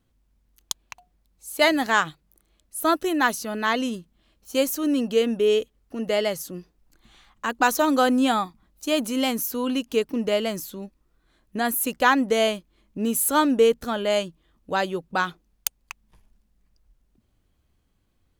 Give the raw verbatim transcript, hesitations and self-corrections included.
Senegal Centre national fiesu ningembe kundelesu. Akpasongonian fie dilensu like kundelensu. Na sikande ni srambe tranley wayokpa.